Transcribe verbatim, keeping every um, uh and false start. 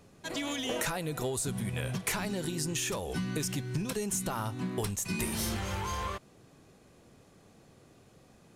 Juli. Keine große Bühne, keine Riesenshow. Es gibt nur den Star und dich.